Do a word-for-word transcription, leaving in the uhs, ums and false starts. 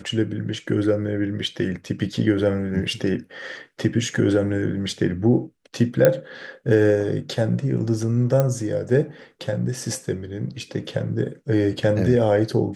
ölçülebilmiş, gözlemlenebilmiş değil. Tip iki gözlemlenebilmiş değil. Tip üç gözlemlenebilmiş değil. Bu tipler e, kendi yıldızından ziyade kendi sisteminin işte kendi e, kendi Evet. ait olduğu